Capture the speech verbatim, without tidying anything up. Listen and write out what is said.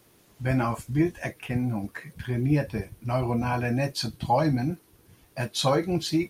Wenn auf Bilderkennung trainierte neuronale Netze träumen, erzeugen sie